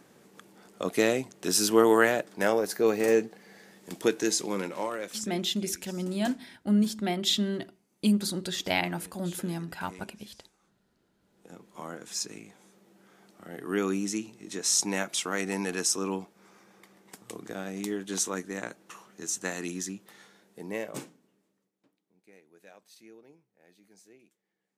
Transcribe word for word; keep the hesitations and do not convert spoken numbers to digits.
Okay, this is where we're at. Now let's go ahead and put this on an R F C. Menschen diskriminieren und nicht Menschen irgendwas unterstellen aufgrund von ihrem Körpergewicht. R F C. All right, real easy. It just snaps right into this little little guy here, just like that. It's that easy. And now, okay, without shielding, as you can see,